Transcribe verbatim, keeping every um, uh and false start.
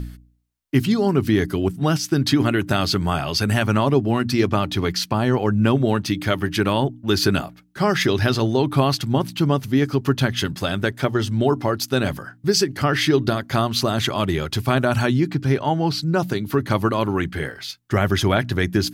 If you own a vehicle with less than two hundred thousand miles and have an auto warranty about to expire or no warranty coverage at all, listen up. CarShield has a low-cost month-to-month vehicle protection plan that covers more parts than ever. Visit carshield.com slash audio to find out how you could pay almost nothing for covered auto repairs. Drivers who activate this